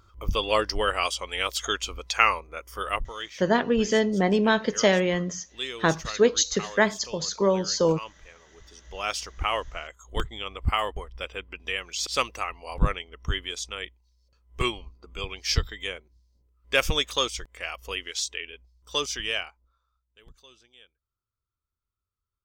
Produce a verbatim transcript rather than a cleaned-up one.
of the large warehouse on the outskirts of a town that for operation. For that reason, many Marketarians have switched to fret or scroll sword. With his blaster power pack, working on the power board that had been damaged sometime while running the previous night. Boom, the building shook again. Definitely closer, Cap, Flavius stated. Closer, yeah. They were closing in.